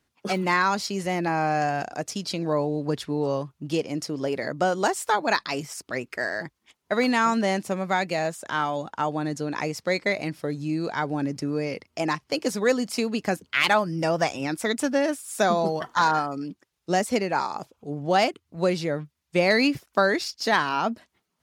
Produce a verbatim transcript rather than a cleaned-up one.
And now she's in a, a teaching role, which we'll get into later. But let's start with an icebreaker. Every now and then, some of our guests, I'll I'll want to do an icebreaker. And for you, I want to do it. And I think it's really too because I don't know the answer to this. So um, let's hit it off. What was your very first job